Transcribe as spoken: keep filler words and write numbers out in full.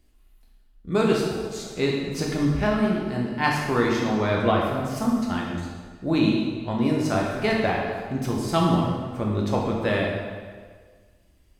Motorsports, it's a compelling and aspirational way of life, and sometimes we, on the inside, forget that until someone from the top of their